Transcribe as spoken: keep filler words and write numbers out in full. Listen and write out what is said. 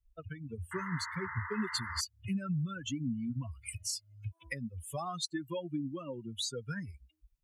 developing the firm's capabilities in emerging new markets. In the fast-evolving world of surveying,